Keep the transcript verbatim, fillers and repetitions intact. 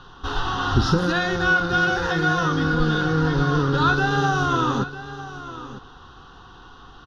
زینب داره حنا میکنه. دادا